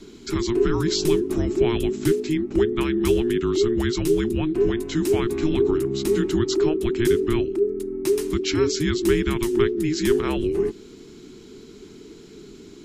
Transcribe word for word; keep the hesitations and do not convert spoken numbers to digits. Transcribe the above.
It has a very slim profile of fifteen point nine millimeters and weighs only one point two five kilograms due to its complicated build. The chassis is made out of magnesium alloy.